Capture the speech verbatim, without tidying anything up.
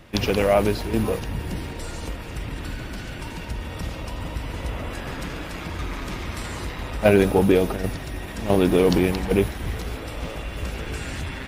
each other, obviously, but. I think we'll be okay. I don't think there'll be anybody.